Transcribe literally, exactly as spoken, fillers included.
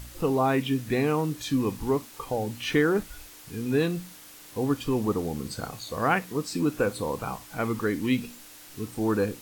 Elijah down to a brook called Cherith, and then over to a widow woman's house. All right, let's see what that's all about. Have a great week. Look forward to